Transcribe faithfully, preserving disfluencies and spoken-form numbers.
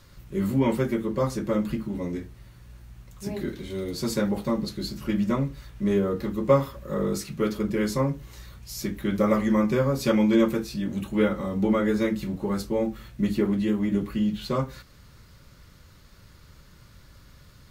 Et vous, en fait, quelque part, c'est pas un prix que vous vendez. Oui. Que je, ça, c'est important parce que c'est très évident, mais euh, quelque part, euh, ce qui peut être intéressant, c'est que dans l'argumentaire, si à un moment donné, en fait, si vous trouvez un, un beau magasin qui vous correspond, mais qui va vous dire oui, le prix, tout ça,